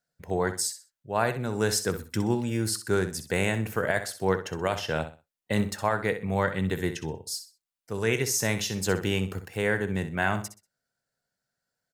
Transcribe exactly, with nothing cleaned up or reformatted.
imports, widen a list of dual-use goods banned for export to Russia, and target more individuals. The latest sanctions are being prepared amid mounting